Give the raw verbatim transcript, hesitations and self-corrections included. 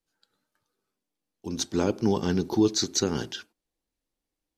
Uns bleibt nur eine kurze Zeit.